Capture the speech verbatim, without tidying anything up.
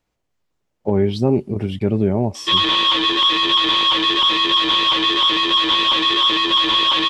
O yüzden rüzgarı duyamazsın.